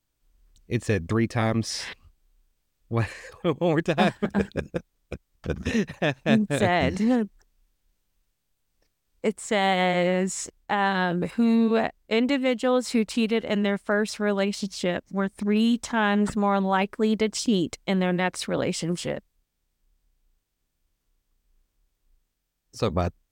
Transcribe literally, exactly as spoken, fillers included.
It said three times. What? One more time. It said, it says, um, who individuals who cheated in their first relationship were three times more likely to cheat in their next relationship. So by